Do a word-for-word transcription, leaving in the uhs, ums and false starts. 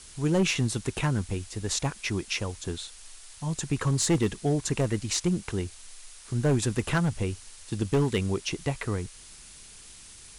Relations of the canopy to the statue it shelters are to be considered altogether distinctly from those of the canopy to the building which it decorates.